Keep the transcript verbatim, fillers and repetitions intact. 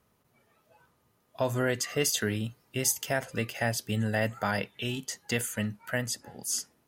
Over its history, East Catholic has been led by eight different principals.